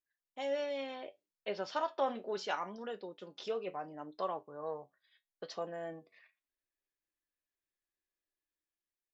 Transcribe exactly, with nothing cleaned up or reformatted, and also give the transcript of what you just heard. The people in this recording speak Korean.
해외에서 살았던 곳이 아무래도 좀 기억에 많이 남더라고요. 그 저는